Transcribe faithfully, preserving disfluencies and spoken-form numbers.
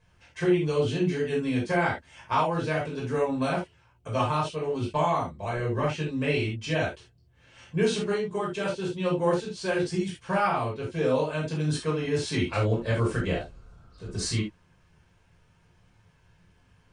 treating those injured in the attack. Hours after the drone left, the hospital was bombed by a Russian-made jet. New Supreme Court Justice Neil Gorsuch says he's proud to fill Antonin Scalia's seat. I won't ever forget that the seat